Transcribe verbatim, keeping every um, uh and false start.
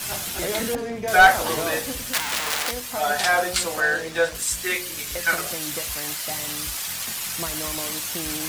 back a little bit. Uh, have it somewhere it doesn't stick and you can kind of different than my normal routine.